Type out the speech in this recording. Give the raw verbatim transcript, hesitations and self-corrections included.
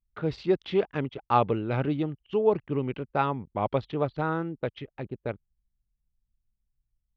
خٲصیت چھِ امِچ آبہٕ لہرٕ یِم ژور کلوٗمیٹر تام واپس چھِ وسان تہٕ چھِ اکہِ طرفہٕ